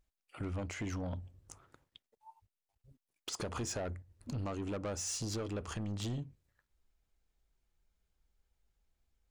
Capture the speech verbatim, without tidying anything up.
Le vingt-huit juin. Parce qu'après, ça, on arrive là-bas à six heures de l'après-midi.